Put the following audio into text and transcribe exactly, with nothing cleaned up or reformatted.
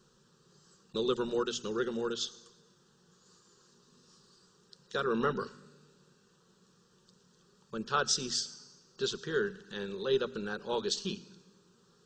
No livor mortis, no rigor mortis. Got to remember, when Todd Cease disappeared and laid up in that August heat,